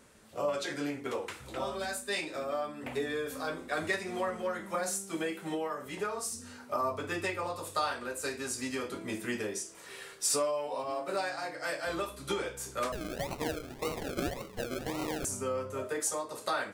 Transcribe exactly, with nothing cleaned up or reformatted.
Uh, check the link below. One last thing, um, if I'm, I'm getting more and more requests to make more videos, uh, but they take a lot of time. Let's say this video took me three days. So, uh, but I, I, I love to do it. Uh, it takes a lot of time.